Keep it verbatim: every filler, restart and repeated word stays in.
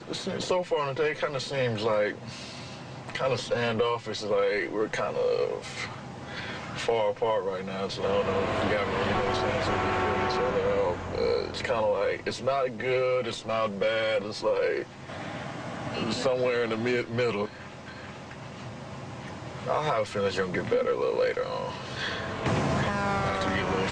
So far today, it kind of seems like kind of standoffish, like we're kind of far apart right now, so I don't know if we haven't really no sense of each other out. But it's kind of like, it's not good, it's not bad, it's like somewhere in the mid middle. I have a feeling it's gonna get better a little later on. After we get a little